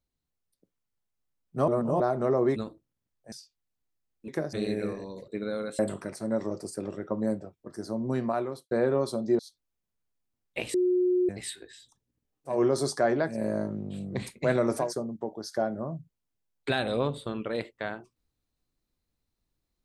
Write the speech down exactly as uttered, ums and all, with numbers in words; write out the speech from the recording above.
No, no, no, no, no lo vi. No. Es, pero eh, bueno, Calzones Rotos, te los recomiendo, porque son muy malos, pero son dios. Eso, eso es. Fabulosos Cadillacs. Eh, bueno, los son un poco ska, ¿no? Claro, son re ska.